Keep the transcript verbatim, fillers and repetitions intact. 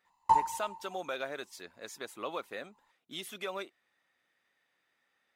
백삼 점 오 메가헤르츠 에스비에스 러브 에프엠 이수경의